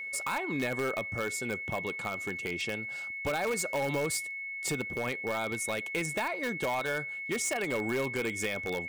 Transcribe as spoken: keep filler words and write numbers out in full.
I'm never a person of public confrontation, but I was almost to the point where I was like, is that your daughter? You're setting a real good example of